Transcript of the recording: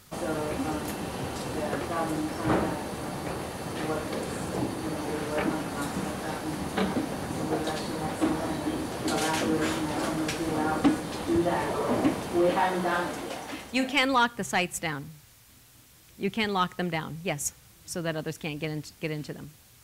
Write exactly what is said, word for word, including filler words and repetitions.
So um, yeah, that one contact what is, you know, we were not talking about that one. So we actually have something collaboration that I'm going to allow us to do that. We haven't done it yet. You can lock the sites down. You can lock them down, yes, so that others can't get, in, get into them.